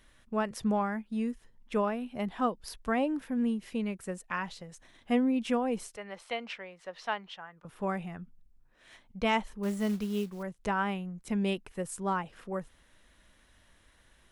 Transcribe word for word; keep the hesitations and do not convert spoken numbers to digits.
Once more, youth, joy, and hope sprang from the phoenix's ashes and rejoiced in the centuries of sunshine before him. Death was indeed worth dying to make this life worth